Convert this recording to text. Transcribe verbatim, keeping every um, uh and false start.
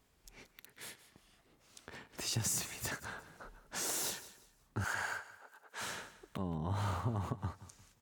드셨습니다. 어.